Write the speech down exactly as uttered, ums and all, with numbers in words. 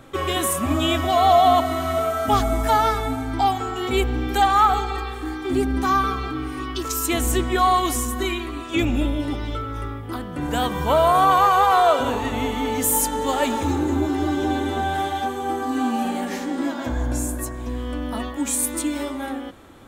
Без него, пока он летал, летал, и все звезды ему отдавали свою нежность. Опустела